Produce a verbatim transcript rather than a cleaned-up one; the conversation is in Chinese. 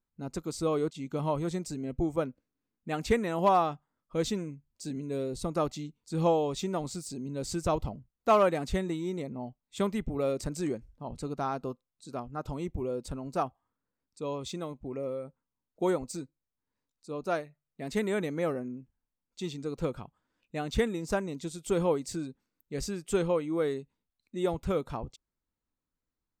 那这个时候有几个齁优先指明的部分，两千年的话和信指明了宋兆基，之后兴隆是指明了施昭同，到了二零零一年哦，兄弟补了陈致远哦，这个大家都知道，那统一补了陈荣照，之后兴隆补了郭永志，之后在二零零二年没有人进行这个特考，二零零三年就是最后一次，也是最后一位利用特考